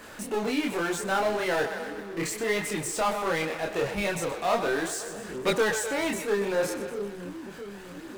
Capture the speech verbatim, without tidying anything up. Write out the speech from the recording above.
Believers not only are experiencing suffering at the hands of others, but they're experiencing this